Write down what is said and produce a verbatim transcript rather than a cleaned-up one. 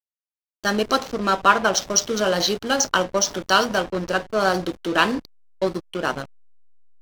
També pot formar part dels costos elegibles al cost total del contracte del doctorand o doctoranda.